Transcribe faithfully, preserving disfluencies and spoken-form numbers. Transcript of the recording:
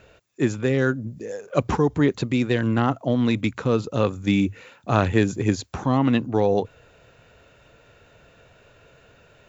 is there appropriate to be there not only because of the uh, his his prominent role